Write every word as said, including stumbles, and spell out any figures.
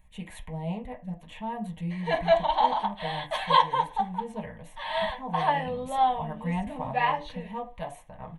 She explained that the child's duty would be to point out the wax figures to the visitors and tell their names, while her grandfather could help dust them.